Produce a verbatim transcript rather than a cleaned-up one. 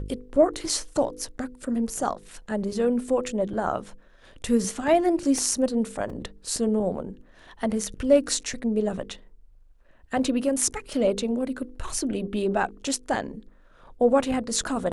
It brought his thoughts back from himself and his own fortunate love to his violently smitten friend, Sir Norman, and his plague-stricken beloved, and he began speculating what he could possibly be about just then, or what he had discovered